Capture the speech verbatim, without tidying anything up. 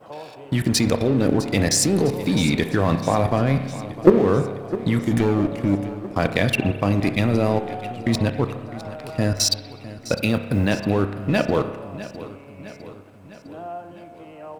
You can see the whole network in a single feed if you're on Spotify, or you could go to podcast and find the Anazal Industries Network podcast, the A M P Network Network.